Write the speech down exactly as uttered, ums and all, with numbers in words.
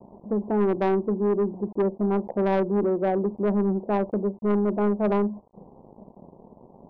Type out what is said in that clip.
Gerçekten yabancı bir yere gidip yaşamak kolay değil. Özellikle hani hiç arkadaşın olmadan falan